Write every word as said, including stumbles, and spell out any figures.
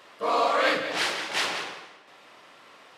Glory!